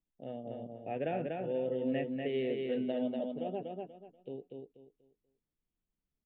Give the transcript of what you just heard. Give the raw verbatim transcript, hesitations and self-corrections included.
अ, आगरा, और next day Vrindavan Mathura का। तो